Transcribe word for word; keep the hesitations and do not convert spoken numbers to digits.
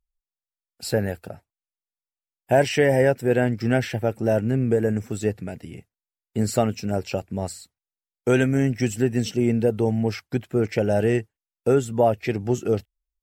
Seneca. Hər şeyə həyat verən günəş şəfəqlərinin belə nüfuz etmədiyi, insan üçün əl çatmaz. Ölümün güclü dincliyində donmuş qütb ölkələri öz bakir buz ört